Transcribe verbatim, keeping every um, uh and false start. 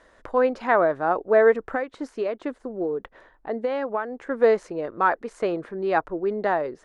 point, however, where it approaches the edge of the wood, and there one traversing it might be seen from the upper windows.